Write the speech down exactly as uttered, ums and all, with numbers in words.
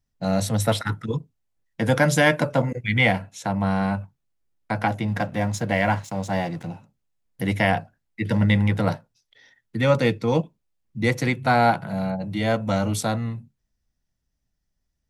eh, semester satu. Itu kan saya ketemu ini ya sama kakak tingkat yang sedaerah sama saya gitu loh. Jadi kayak ditemenin gitu lah. Jadi waktu itu dia cerita eh, dia barusan